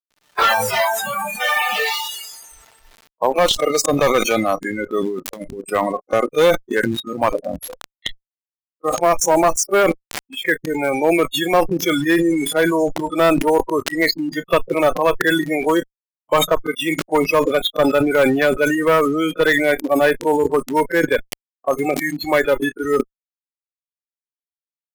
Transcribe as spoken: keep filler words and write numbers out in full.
Алғаш Қырғызстандағы жаңа дүйнөдөгү соңку жаңылыктарды Эрнис Нурматов. Рахмат, саламатсыздар. Бишкектин номер жыйырма алтынчы Ленин шайлоо округунан жогорку кеңештин депутаттыгына талапкерлигин коюп, баштапкы жыйынтык боюнча алдыга чыккан Дамира Ниязалиева өз дарегине айтылган айыптоолорго жооп берди. Азыркы биринчи майда билдирүү